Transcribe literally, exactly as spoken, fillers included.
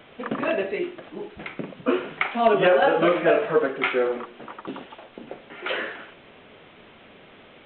It's good if he called him yeah, a lesson. Yeah, Luke had a perfect picture of him.